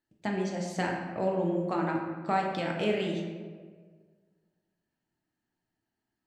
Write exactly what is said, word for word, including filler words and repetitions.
kehittämisessä ollut mukana kaikkia eri